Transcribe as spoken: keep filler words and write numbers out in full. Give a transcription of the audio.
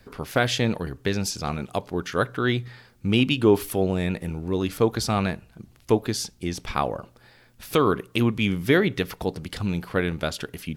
profession or your business is on an upward trajectory, maybe go full in and really focus on it. Focus is power. Third, it would be very difficult to become an accredited investor if you